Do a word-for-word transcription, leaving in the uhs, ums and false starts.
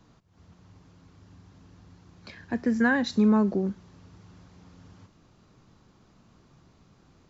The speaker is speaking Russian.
а ты знаешь не могу